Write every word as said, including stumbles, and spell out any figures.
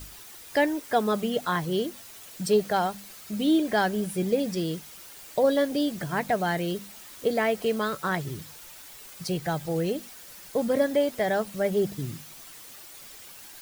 कनकमबी आहे जेका बेलगावी ज़िले जे ओलंदी घाट वारे इलाइक़े मां आहे, जेका पोइ उभिरंदे तरफ़ वहे थी।